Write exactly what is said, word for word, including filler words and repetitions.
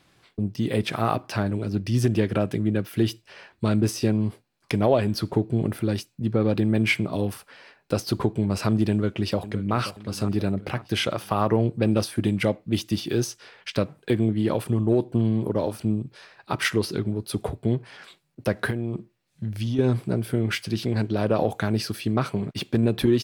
und die H R-Abteilung, also die sind ja gerade irgendwie in der Pflicht, mal ein bisschen genauer hinzugucken und vielleicht lieber bei den Menschen auf das zu gucken, was haben die denn wirklich auch gemacht, was haben die dann eine praktische Erfahrung, wenn das für den Job wichtig ist, statt irgendwie auf nur Noten oder auf einen Abschluss irgendwo zu gucken. Da können wir, in Anführungsstrichen, halt leider auch gar nicht so viel machen. Ich bin natürlich